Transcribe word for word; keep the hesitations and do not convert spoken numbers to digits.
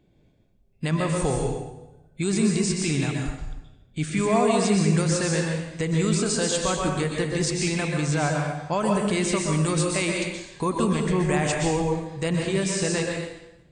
Number four. Using disk cleanup. If you are using Windows seven, then use the search bar to get the disk cleanup wizard, or in the case of Windows eight, go to Metro Dashboard, then here select